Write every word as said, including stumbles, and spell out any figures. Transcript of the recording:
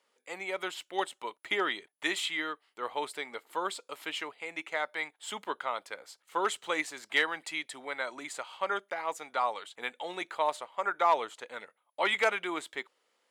any other sportsbook, period. This year, they're hosting the first official handicapping super contest. First place is guaranteed to win at least one hundred thousand dollars, and it only costs one hundred dollars to enter. All you got to do is pick